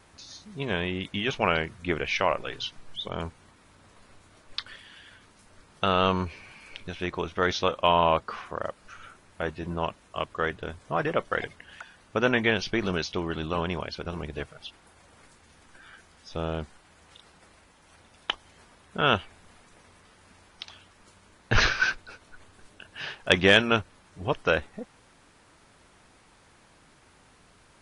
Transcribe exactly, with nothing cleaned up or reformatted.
you know, you, you just want to give it a shot at least. So, um, this vehicle is very slow. Oh crap! I did not upgrade the. Oh, I did upgrade it, but then again, the speed limit is still really low anyway, so it doesn't make a difference. So, ah, again, what the heck?